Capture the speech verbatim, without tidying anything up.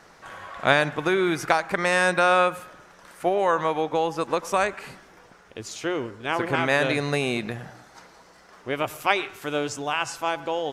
And Blue's got command of four mobile goals, it looks like. It's true. Now it's we a commanding have the, lead. We have a fight for those last five goals.